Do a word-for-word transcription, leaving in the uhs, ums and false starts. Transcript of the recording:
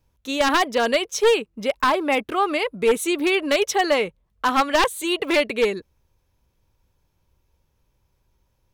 की अहाँ जनैत छी जे आइ मेट्रोमे बेसी भीड़ नहि छलै आ हमरा सीट भेटि गेल?